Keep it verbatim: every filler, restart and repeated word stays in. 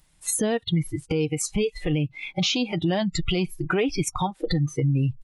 served Missus Davis faithfully, and she had learned to place the greatest confidence in me.